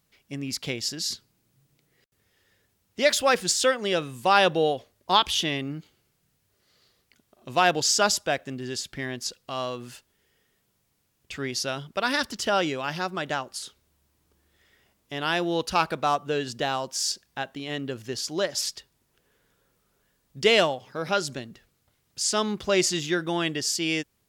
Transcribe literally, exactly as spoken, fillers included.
in these cases. The ex-wife is certainly a viable option, a viable suspect in the disappearance of Teresa, but I have to tell you, I have my doubts. And I will talk about those doubts at the end of this list. Dale, her husband. Some places you're going to see